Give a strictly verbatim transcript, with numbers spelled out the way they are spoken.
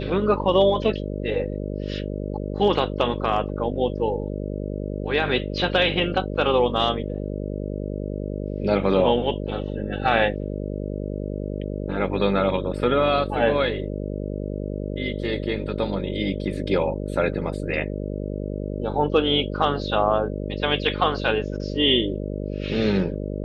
自分が子供の時って、こうだったのかとか思うと、親めっちゃ大変だっただろうな、みたいな。なるほど。思ったんですよね。はい。なるほど、なるほど。それはすごい、はい、いい経験とともにいい気づきをされてますね。いや、本当に感謝、めちゃめちゃ感謝ですし、うん。